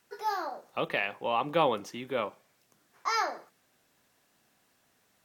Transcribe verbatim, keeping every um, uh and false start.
Go. Okay, well, I'm going, so you go.